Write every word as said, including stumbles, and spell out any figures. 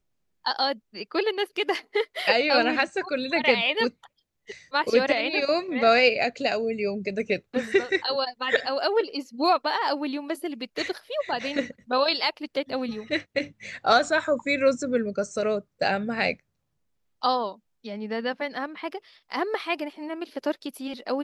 اه آه، كل الناس كده. ايوه انا اول حاسه يوم كلنا ورق كده عنب، وت... محشي ورق وتاني عنب يوم وفراخ. بواقي اكل اول يوم كده كده. بالظبط، او بعد او اول اسبوع بقى، اول يوم بس اللي بيتطبخ فيه، وبعدين بواقي الاكل بتاعت اول يوم. اه صح، وفي الرز بالمكسرات ده اهم حاجه. اه يعني ده ده فعلا اهم حاجه. اهم حاجه ان احنا نعمل فطار كتير اول